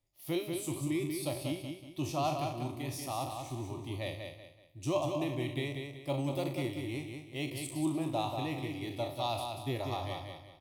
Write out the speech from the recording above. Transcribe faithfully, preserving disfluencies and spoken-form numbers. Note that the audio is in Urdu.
فلم سکھمیت سکھی تشار کپور کے ساتھ شروع ہوتی ہے، جو اپنے بیٹے کبوتر کے لیے ایک اسکول میں داخلے کے لیے درخواست دے رہا ہے۔